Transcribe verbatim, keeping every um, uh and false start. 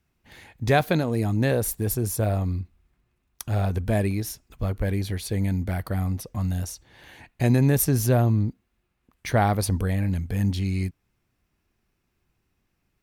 Definitely on this, this is um, uh, the Bettys, the Black Bettys are singing backgrounds on this. And then this is um, Travis and Brandon and Benji.